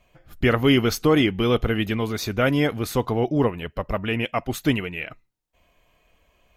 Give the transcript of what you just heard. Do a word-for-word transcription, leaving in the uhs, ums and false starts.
Впервые в истории было проведено заседание высокого уровня по проблеме опустынивания.